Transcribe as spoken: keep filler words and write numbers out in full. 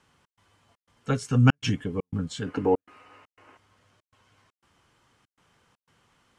"That's the magic of a woman," said the boy.